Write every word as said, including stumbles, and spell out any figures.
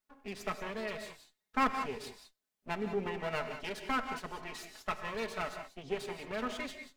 τις σταθερές, κάποιες, να μην πούμε οι μοναδικές, κάποιες από τις σταθερές σας πηγές ενημέρωσης,